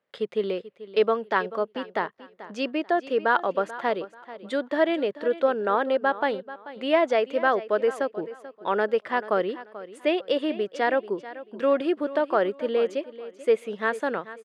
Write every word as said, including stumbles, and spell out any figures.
ରଖିଥିଲେ ଏବଂ ତାଙ୍କ ପିତା ଜୀବିତ ଥିବା ଅବସ୍ଥାରେ ଯୁଦ୍ଧରେ ନେତୃତ୍ୱ ନ ନେବା ପାଇଁ ଦିଆଯାଇଥିବା ଉପଦେଶକୁ ଅଣଦେଖା କରି ସେ ଏହି ବିଚାରକୁ ଦୃଢ଼ୀଭୂତ କରିଥିଲେ ଯେ ସେ ସିଂହାସନ